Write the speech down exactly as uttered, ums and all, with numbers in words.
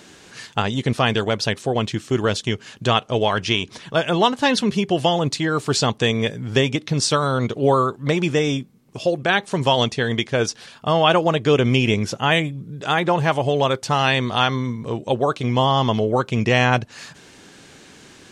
Uh, you can find their website, four one two food rescue dot org. A lot of times when people volunteer for something, they get concerned, or maybe they hold back from volunteering because, oh, I don't want to go to meetings. I I don't have a whole lot of time. I'm a, a working mom. I'm a working dad.